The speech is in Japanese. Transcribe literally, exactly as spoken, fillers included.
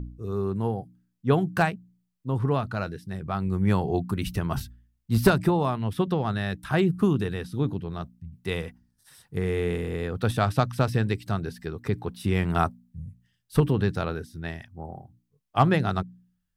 のよんかいのフロアからですね番組をお送りしてます。実は今日はあの外はね台風でねすごいことになっていて、えー、私浅草線で来たんですけど結構遅延があって、外出たらですねもう雨がな